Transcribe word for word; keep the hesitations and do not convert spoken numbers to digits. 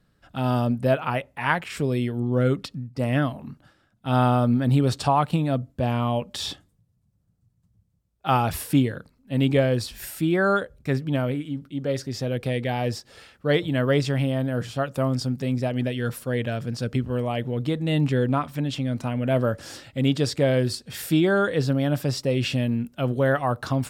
um, that I actually wrote down. Um, and he was talking about uh, fear. And he goes, fear, because, you know, he, he basically said, okay, guys, right, you know, raise your hand or start throwing some things at me that you're afraid of. And so people were like, well, getting injured, not finishing on time, whatever. And he just goes, fear is a manifestation of where our comfort